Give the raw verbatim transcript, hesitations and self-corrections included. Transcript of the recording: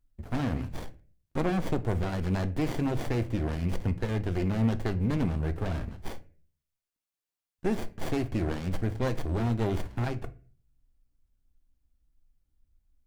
requirements, but also provide an additional safety range compared to the normative minimum requirements. This safety range reflects WAGO's high